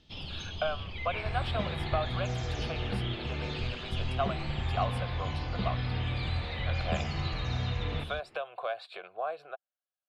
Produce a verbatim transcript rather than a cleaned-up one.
Um, but in a nutshell, it's about ranking the changes in the main database and telling the outside world about it. Okay. First dumb question, why isn't that